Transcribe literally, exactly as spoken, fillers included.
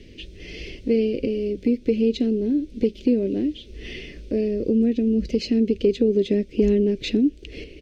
Ve e, büyük bir heyecanla bekliyorlar. E, umarım muhteşem bir gece olacak yarın akşam.